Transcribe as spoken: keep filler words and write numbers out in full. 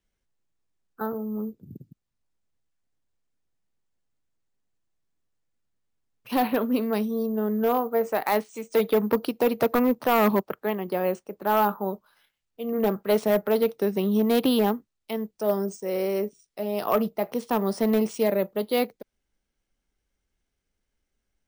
Ah, claro, me imagino, no, pues a- así estoy yo un poquito ahorita con mi trabajo, porque bueno, ya ves que trabajo en una empresa de proyectos de ingeniería, entonces eh, ahorita que estamos en el cierre de proyecto,